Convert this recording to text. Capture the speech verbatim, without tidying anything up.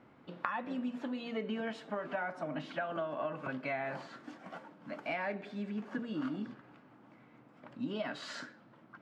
I P v three, the dealer's products, I want to shout out all of the guys. The I P v three, yes.